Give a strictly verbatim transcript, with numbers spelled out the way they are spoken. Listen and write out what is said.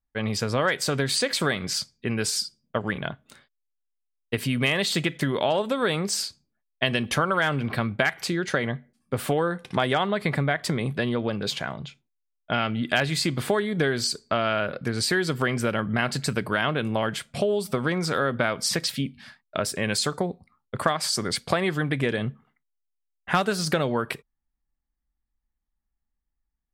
And he says, all right, so there's six rings in this arena. If you manage to get through all of the rings and then turn around and come back to your trainer before my Yanma can come back to me, then you'll win this challenge. Um, as you see before you, there's uh, there's a series of rings that are mounted to the ground in large poles. The rings are about six feet uh, in a circle across, so there's plenty of room to get in. How this is going to work